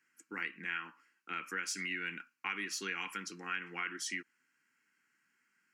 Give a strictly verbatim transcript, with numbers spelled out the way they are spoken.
right now uh, for S M U, and obviously offensive line and wide receiver.